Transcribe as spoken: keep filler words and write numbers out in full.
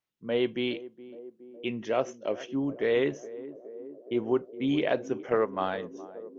maybe in just a few days he would be at the Pyramids.